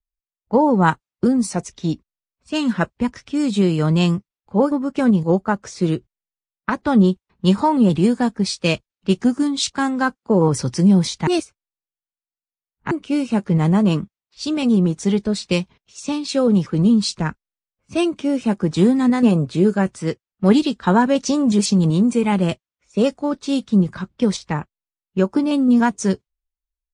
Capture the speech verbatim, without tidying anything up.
号は、雲さつき。せんはっぴゃくきゅうじゅうよねん、甲午部挙に合格する。後に、日本へ留学して、陸軍士官学校を卒業した。せんきゅうひゃくななねん、重木満として、非戦将に赴任した。せんきゅうひゃくじゅうななねんじゅうがつ、森里川辺鎮守氏に任ぜられ、西高地域に割拠した。翌年にがつ、